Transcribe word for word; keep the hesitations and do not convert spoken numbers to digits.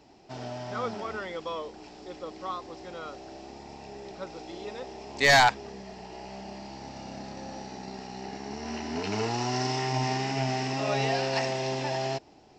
I was wondering about if the prop was gonna, because of the V in it. Yeah. Oh yeah.